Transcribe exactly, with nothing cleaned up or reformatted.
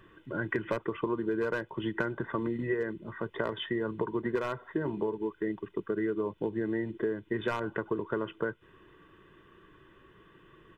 Anche il fatto solo di vedere così tante famiglie affacciarsi al Borgo di Grazia, un borgo che in questo periodo ovviamente esalta quello che è l'aspetto